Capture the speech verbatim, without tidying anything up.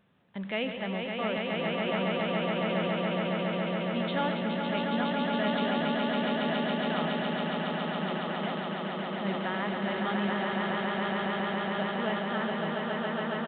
And gave them authority. He charged them to take nothing for their journey, no bag, no money, but to wear sandals,